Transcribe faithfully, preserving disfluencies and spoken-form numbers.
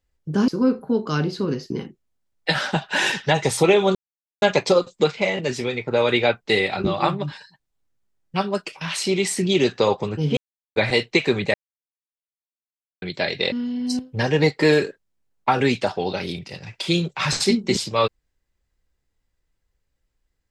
だ、すごい効果ありそうですね。なんかそれも、なんかちょっと変な自分にこだわりがあって、あの、あんま、うんうんあんま走りすぎると、この筋肉うん。が減ってくみたいみたいええで、ーなるべく歩いた方がいいみたいな。筋、走っうんうんてしまう